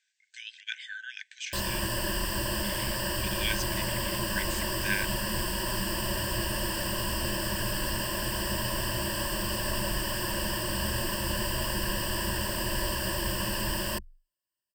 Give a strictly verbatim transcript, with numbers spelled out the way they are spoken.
go a little bit harder, like push yourself. Otherwise, maybe you want to break through that.